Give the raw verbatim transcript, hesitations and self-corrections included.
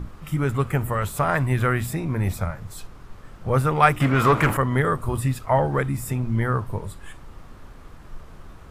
he was looking for a sign. He's already seen many signs. It wasn't like he was looking for miracles. He's already seen miracles.